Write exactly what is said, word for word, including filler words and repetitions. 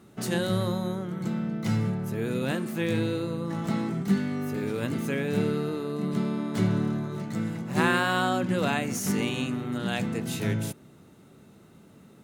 tune through and through, through and through. How do I sing like the church?